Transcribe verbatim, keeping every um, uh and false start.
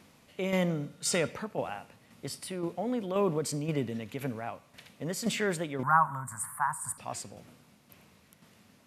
in, say, a Purple app is to only load what's needed in a given route. And this ensures that your route loads as fast as possible.